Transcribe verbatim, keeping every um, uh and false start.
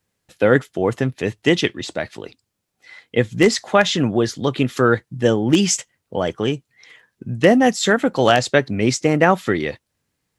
third, fourth, and fifth digit, respectively. If this question was looking for the least likely, then that cervical aspect may stand out for you.